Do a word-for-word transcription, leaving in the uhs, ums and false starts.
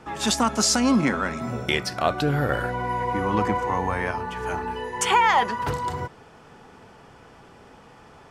It's just not the same here anymore. It's up to her. You were looking for a way out. You found it. Ted!